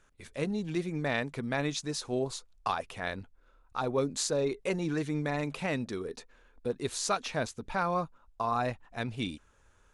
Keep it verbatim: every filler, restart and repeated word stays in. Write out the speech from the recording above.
If any living man can manage this horse, I can. I won't say any living man can do it, but if such has the power, I am he.